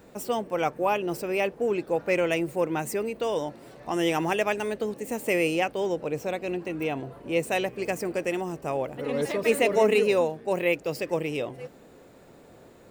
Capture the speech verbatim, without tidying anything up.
Razón por la cual no se veía al público, pero la información y todo, cuando llegamos al Departamento de Justicia se veía todo, por eso era que no entendíamos. Y esa es la explicación que tenemos hasta ahora. Y se corrigió, correcto, se corrigió.